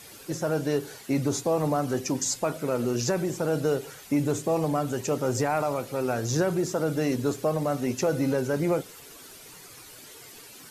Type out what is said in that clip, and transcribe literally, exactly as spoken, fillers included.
سره د دوستانو منځ چوک سپک کړل ژبې سره د دوستانو منځ چاته زیاړه وکړله ژبې سره د دوستانو منځ چا دی لزري وکړه